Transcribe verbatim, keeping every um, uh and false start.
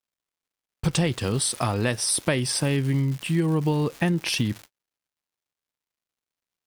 Potatoes are less space-saving, durable and cheap.